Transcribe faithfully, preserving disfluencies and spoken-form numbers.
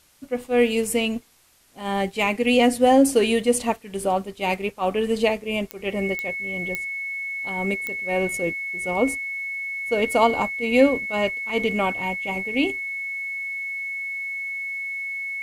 prefer using uh, jaggery as well, so you just have to dissolve the jaggery, powder the jaggery and put it in the chutney and just uh, mix it well so it dissolves. So it's all up to you, but I did not add jaggery.